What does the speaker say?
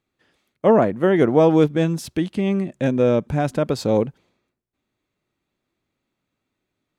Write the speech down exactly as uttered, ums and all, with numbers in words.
All right, very good. Well, we've been speaking in the past episode